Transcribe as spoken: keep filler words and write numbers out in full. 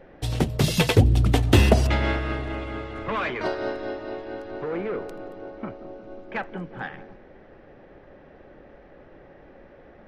Who are you? Who are you? Captain Pang.